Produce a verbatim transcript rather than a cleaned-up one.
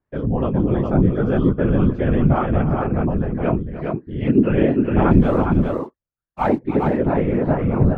மூலமக்களை சந்தித்ததில் பெருமகிழ்ச்சி அடைந்தார் என்ற நாங்கள் நாங்கள் ஆயிரத்தி